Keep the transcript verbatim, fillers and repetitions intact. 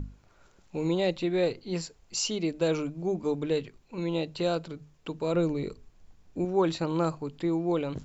У меня тебя из Сири даже Google, блядь, у меня театры тупорылые. Уволься нахуй, ты уволен.